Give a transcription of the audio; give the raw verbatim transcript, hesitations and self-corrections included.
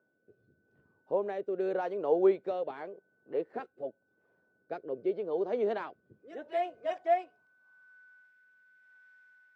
Hôm nay tôi đưa ra những nội quy cơ bản để khắc phục. Các đồng chí chiến hữu thấy như thế nào? Nhất trí, nhất trí.